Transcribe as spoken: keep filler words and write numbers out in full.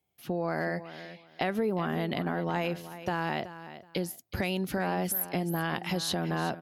for everyone in our life that is praying for us and that has shown up